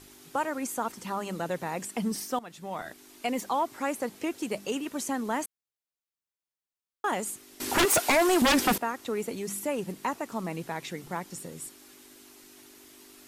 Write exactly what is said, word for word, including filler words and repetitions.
buttery soft Italian leather bags, and so much more. And is all priced at fifty to eighty percent less. Plus, Quince only works for factories that use safe and ethical manufacturing practices.